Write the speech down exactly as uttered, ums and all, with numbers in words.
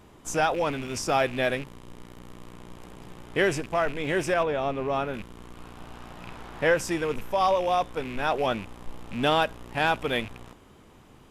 It's that one into the side netting. Here's it, pardon me, here's Elliott on the run, and Hersey there with the follow-up, and that one not happening.